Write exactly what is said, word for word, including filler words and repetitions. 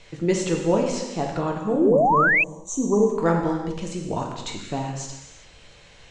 If Mister Voice had gone home with her, she would have grumbled because he walked too fast.